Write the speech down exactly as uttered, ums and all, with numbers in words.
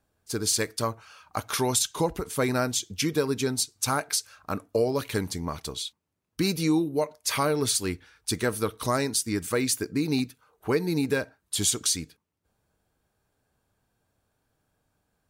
to the sector across corporate finance, due diligence, tax, and all accounting matters. B D O work tirelessly to give their clients the advice that they need when they need it to succeed.